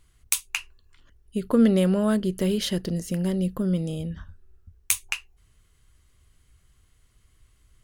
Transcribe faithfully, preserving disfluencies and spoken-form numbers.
ikumi n'emwe wagitaho ishatu nizingana ikumi n'ina.